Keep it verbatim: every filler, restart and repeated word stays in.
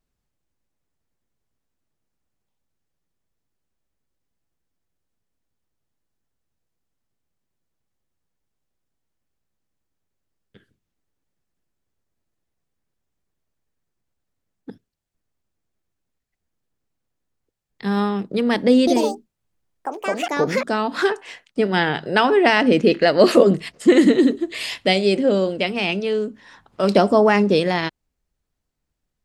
Ờ, nhưng mà đi thì cũng có cũng có cũng có nhưng mà nói ra thì thiệt là buồn. Tại vì thường chẳng hạn như ở chỗ cơ quan chị là